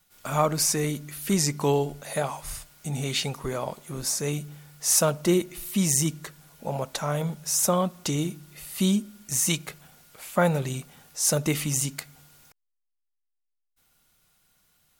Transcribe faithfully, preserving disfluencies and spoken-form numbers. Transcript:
How to say physical health in Haitian Creole? You will say santé physique. One more time, santé physique. Finally, santé physique.